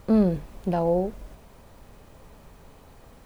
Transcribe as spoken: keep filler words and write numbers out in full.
อืมแล้ว